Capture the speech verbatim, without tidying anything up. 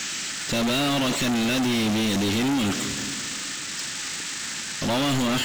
تبارك الذي بيده الملك. رواه